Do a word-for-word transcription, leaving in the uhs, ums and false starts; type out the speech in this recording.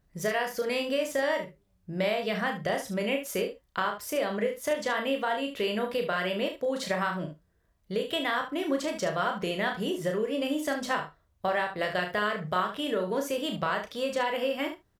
ज़रा सुनेंगे सर, मैं यहाँ दस मिनट से आपसे अमृतसर जाने वाली ट्रेनों के बारे में पूछ रहा हूँ, लेकिन आपने मुझे जवाब देना भी ज़रूरी नहीं समझा और आप लगातार बाकी लोगों से ही बात किए जा रहे हैं।